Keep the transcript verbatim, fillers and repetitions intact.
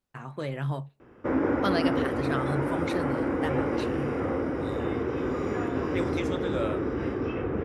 杂烩，然后放在一个盘子上，很丰盛的蛋白质。哎，我听说这个